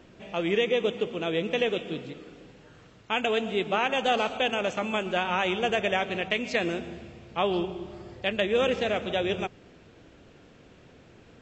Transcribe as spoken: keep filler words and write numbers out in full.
ಅವು ಇರೆಗೆ ಗೊತ್ತುಪ್ಪು ನಾವು ಎಂಕಲೇ ಗೊತ್ತುಜ್ಜಿ ಆಂಡ ಒಂಜಿ ಬಾಲ್ಯದ ಅಪ್ಪೆನಾಲ ಸಂಬಂಧ ಆ ಇಲ್ಲದಾಗಲಿ ಆಪಿನ ಟೆನ್ಷನ್ ಅವು ಎಂಡ ವಿವರಿಸರ ಪೂಜಾ ವೀರ್ನ